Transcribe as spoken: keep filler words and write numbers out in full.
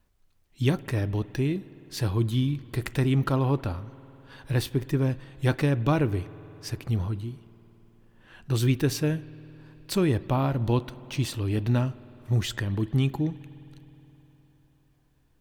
Jaké boty se hodí ke kterým kalhotám, respektive jaké barvy se k nim hodí. Dozvíte se, co je pár bot číslo jedna v mužském botníku,